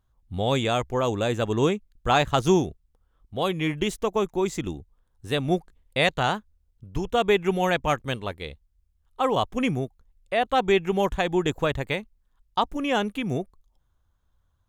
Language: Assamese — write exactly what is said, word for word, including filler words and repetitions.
মই ইয়াৰ পৰা ওলাই যাবলৈ প্ৰায় সাজু। মই নিৰ্দিষ্টকৈ কৈছিলো যে মোক এটা দুটা বেডৰুমৰ এপাৰ্টমেণ্ট লাগে আৰু আপুনি মোক এটা বেডৰুমৰ ঠাইবোৰ দেখুৱাই থাকে। আপুনি আনকি মোক